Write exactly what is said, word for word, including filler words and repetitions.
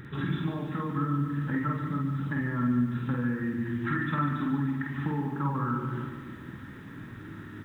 Two small children, a husband, and a three times a week full color